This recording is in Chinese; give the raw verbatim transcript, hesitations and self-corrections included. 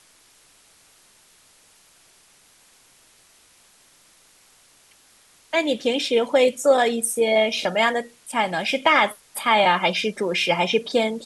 那你平时会做一些什么样的菜呢？是大菜呀，还是主食，还是偏